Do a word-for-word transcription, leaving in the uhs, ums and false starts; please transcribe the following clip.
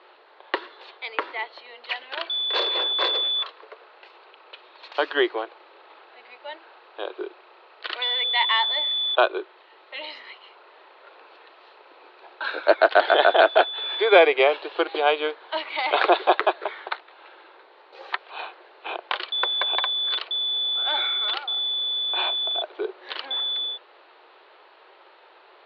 Any statue in general? A Greek one. A Greek one? Yeah, that's it. Or like that Atlas? That's it. Do that again. Just put it behind you. Okay. That's it.